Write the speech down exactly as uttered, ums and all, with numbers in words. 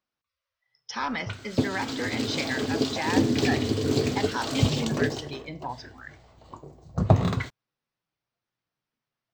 Thomas is Director and Chair of Jazz Studies at Hopkins University in Baltimore.